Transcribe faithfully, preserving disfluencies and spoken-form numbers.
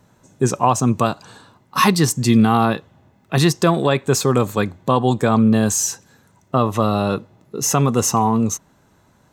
is awesome, but I just do not, I just don't like the sort of like bubblegumness of uh, some of the songs.